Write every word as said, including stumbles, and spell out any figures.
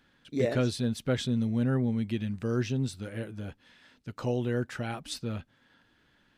yes. because in, especially in the winter when we get inversions, the air, the the cold air traps the